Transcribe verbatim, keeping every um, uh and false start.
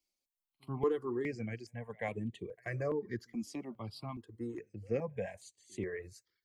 For whatever reason, I just never got into it. I know it's considered by some to be the best series